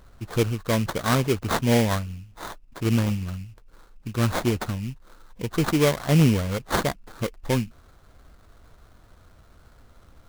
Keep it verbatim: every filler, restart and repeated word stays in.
He could have gone to either of the small islands, to the mainland, the Glacier Tongue, or pretty well anywhere except Hut Point.